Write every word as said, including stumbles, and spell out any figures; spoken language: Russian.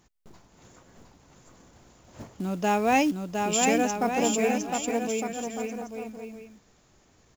Ну давай, ну давай, еще раз попробуем.